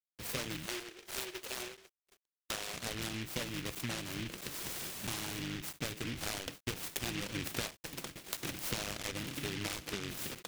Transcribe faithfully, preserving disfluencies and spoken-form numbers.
filmed a long film this morning, and they didn't have this camera in stock, so I went to Marty's